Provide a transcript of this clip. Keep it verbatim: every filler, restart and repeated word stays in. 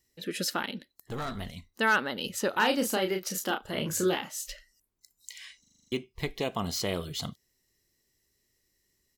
which was fine. There aren't many. There aren't many. So I decided to stop playing Celeste. It picked up on a sale or something.